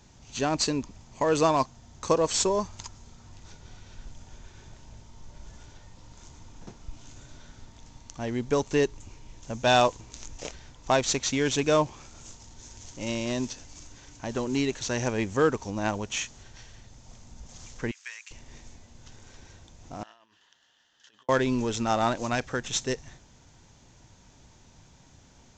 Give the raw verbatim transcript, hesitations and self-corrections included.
Johnson horizontal cut-off saw. I rebuilt it about five, six years ago, and I don't need it because I have a vertical now, which is pretty big. Um, the guarding was not on it when I purchased it.